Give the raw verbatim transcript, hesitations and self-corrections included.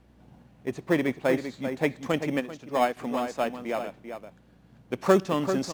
It's a pretty big place. You take twenty minutes to drive from one side to the other. The protons inside